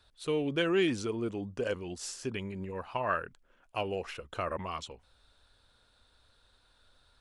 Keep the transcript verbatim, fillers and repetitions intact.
So there is a little devil sitting in your heart, Alyosha Karamazov.